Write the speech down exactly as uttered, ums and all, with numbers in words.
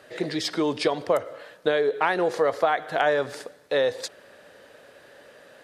Secondary school jumper. Now, I know for a fact I have uh,